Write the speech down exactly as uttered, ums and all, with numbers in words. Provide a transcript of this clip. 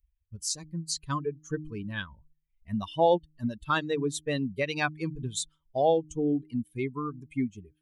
But seconds counted triply now, and the halt and the time they would spend getting up impetus all told in favor of the fugitive.